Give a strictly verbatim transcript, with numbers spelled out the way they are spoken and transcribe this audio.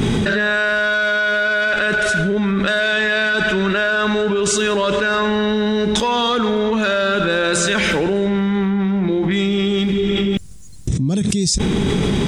جاءتهم آياتنا مبصرة قالوا هذا سحر مبين.